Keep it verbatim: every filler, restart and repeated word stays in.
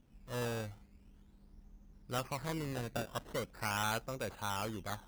เออแล้วเขาให้มึงยังไปอัปโหลดคลาสตั้งแต่เช้าอยู่ปะ